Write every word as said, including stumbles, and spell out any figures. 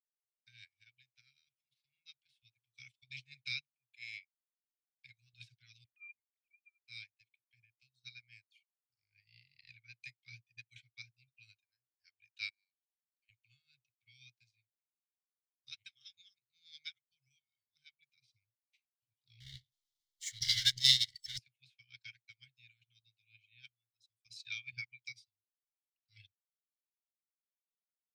É, reabilitar a função da pessoa. Tipo, o cara ficou desdentado porque pegou uma doença periodontal, tá, e teve que perder todos os elementos. Aí ele vai ter que partir depois para a parte de implante, né? Reabilitar implante, prótese, até uma, uma, uma mera coroa é uma reabilitação. Então, chamaria de, se você fosse falar, cara, que dá mais dinheiro hoje na odontologia, harmonização facial e reabilitação. As